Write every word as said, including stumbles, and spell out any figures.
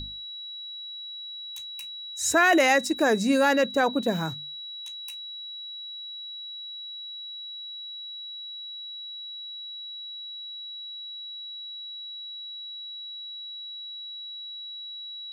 Sale ya ci kaji ranar Takutaha.